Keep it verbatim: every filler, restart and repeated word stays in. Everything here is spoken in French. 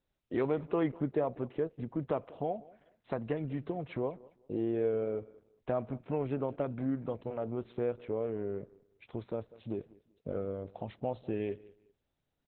Et en même temps, écouter un podcast, du coup, t'apprends, ça te gagne du temps, tu vois. Et euh, t'es un peu plongé dans ta bulle, dans ton atmosphère, tu vois. Je, je trouve ça stylé. Euh, franchement, c'est